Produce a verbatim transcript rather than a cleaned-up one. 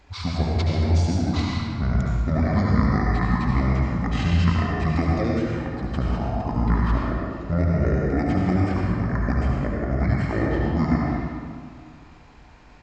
释放超过所有的事情，嗯，那么一个月呢，这个天将这个亲戚呢，天将高铁就正式开始建设了。那么好的天将铁路有一个很好的一条是为了